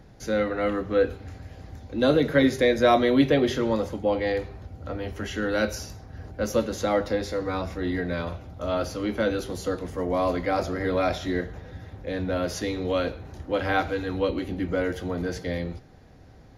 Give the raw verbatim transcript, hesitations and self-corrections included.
said over and over, but nothing crazy stands out. I mean, we think we should have won the football game. I mean, for sure. That's that's left a sour taste in our mouth for a year now. Uh, so we've had this one circled for a while. The guys were here last year, and uh, seeing what what happened and what we can do better to win this game.